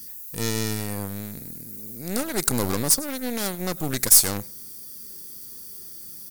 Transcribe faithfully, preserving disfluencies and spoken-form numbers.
Eh, no le vi como broma, solo le vi una, una publicación.